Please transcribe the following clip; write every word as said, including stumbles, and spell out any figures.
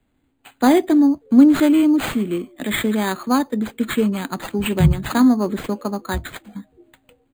Поэтому мы не жалеем усилий, расширяя охват обеспечения обслуживанием самого высокого качества.